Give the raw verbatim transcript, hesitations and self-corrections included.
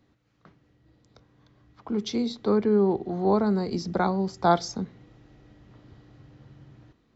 включи историю ворона из бравл старса